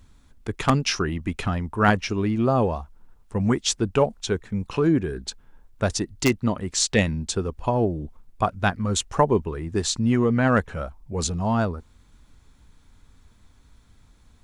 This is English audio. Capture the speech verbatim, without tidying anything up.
The country became gradually lower, from which the doctor concluded that it did not extend to the pole, but that most probably this new America was an island.